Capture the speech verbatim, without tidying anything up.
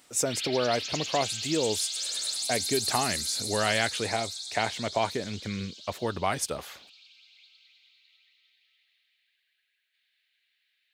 sense to where I've come across deals at good times where I actually have cash in my pocket and can afford to buy stuff.